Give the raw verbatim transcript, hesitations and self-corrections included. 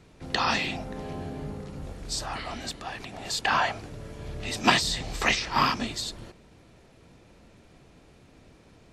Dying. Sauron is biding his time. He's massing fresh armies.